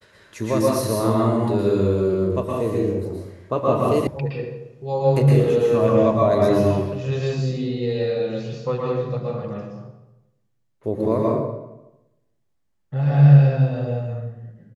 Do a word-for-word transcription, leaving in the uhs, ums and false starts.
Tu vois, ce sera un monde euh, parfait. Pas parfait, Ok. Wow, mais tu ferais pas, par euh, exemple. je, je suis, euh, je suis pas du tout d'accord avec ça. Pourquoi? Euh,